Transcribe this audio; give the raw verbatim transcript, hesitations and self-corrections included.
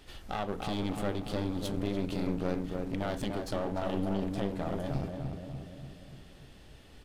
Albert King and Freddie King and some B B King, but you know, I think it's all my unique take on it.